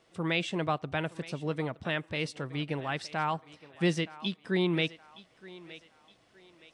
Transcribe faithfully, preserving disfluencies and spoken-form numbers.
information about the benefits of living a plant-based or vegan lifestyle, visit Eat Green Make